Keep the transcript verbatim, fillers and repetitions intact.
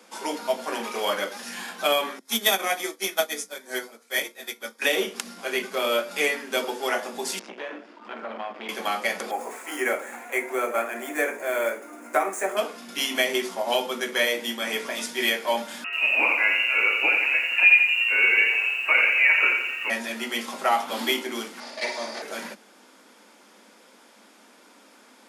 groep opgenomen te worden. Um, tien jaar Radio tien, dat is een heugelijk feit. En ik ben blij dat ik uh, in de bevoorrechte positie ben om het allemaal mee te maken en te mogen vieren. Ik wil dan aan ieder uh, dank zeggen die mij heeft geholpen erbij, die mij heeft geïnspireerd om... En, en die mij heeft gevraagd om mee te doen.